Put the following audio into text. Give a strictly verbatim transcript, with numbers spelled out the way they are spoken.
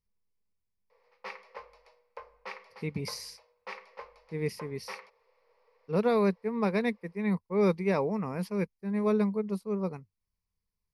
Hippies, hippies, hippies. La otra cuestión bacana es que tienen juegos día uno. Esa cuestión igual la encuentro súper bacán.